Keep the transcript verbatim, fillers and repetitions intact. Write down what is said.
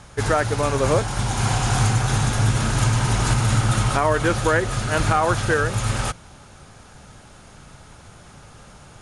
Attractive under the hood. Power disc brakes and power steering.